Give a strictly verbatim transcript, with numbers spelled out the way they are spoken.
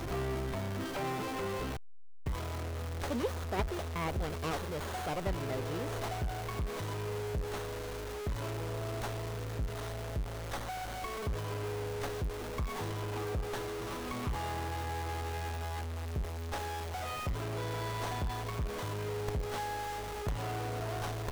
Can you scrap the add one out in this set of emojis?